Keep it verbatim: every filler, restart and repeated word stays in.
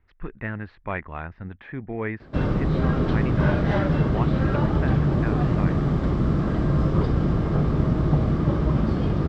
put down his spyglass, and the two boys hitched on tiny dogs and watched the back out of sight.